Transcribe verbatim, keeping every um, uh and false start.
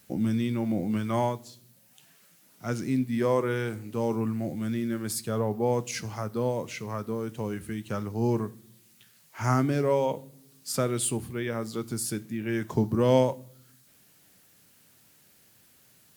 مؤمنین و مؤمنات از این دیار دارالمؤمنین مسکرآباد، شهدا، شهدای طایفه کلهر، همه را سر سفره حضرت صدیقه کبری